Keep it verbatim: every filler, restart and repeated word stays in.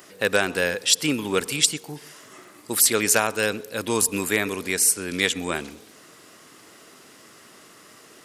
a banda Estímulo Artístico, oficializada a doze de novembro desse mesmo ano.